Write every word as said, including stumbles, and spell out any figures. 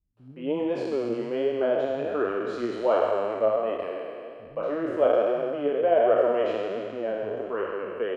Being in this mood, you may imagine it hurt to see his wife going about naked, but he reflected it would be a bad reformation to began with the break of the faith.